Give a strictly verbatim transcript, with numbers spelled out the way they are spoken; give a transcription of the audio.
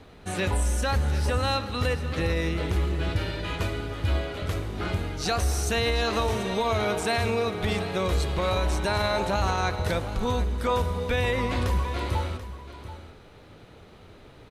It's such a lovely day. Just say the words and we'll beat those birds down to Acapulco Bay.